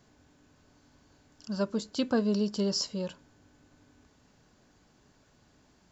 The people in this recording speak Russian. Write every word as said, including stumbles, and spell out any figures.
запусти повелители сфер